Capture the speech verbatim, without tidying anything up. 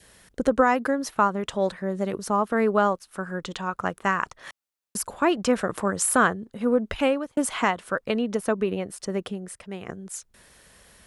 But the bridegroom's father told her that it was all very well for her to talk like that. It was quite different for his son, who would pay with his head for any disobedience to the king's commands.